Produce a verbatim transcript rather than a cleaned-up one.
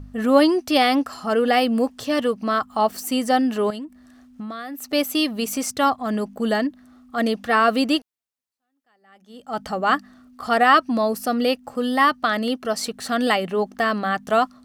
rowing ट्याङ्कहरूलाई मुख्य रूपमा of season rowing, मांसपेसी विशिष्ट अनुकूलन अनि प्राविधिक प्रशिक्षणका लागि अथवा खराब मौसमले खुल्ला पानी प्रशिक्षणलाई रोक्दा मात्र